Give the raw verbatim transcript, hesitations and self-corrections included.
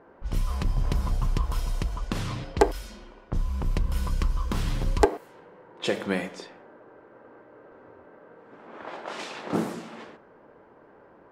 Checkmate.